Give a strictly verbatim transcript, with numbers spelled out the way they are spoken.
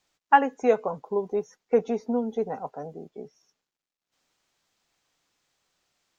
Alicio konkludis, ke ĝis nun ĝi ne ofendiĝis.